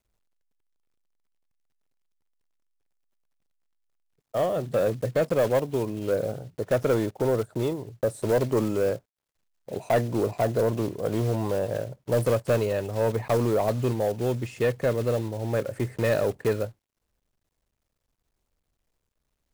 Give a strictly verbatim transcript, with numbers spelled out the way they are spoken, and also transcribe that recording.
اه الد- الدكاترة برضو الدكاترة بيكونوا رخمين، بس برضو ال- الحاج والحاجة برضو بيبقى ليهم آه، نظرة تانية، ان هو بيحاولوا يعدوا الموضوع بشياكة بدل ما هم يبقى فيه خناقة او كده.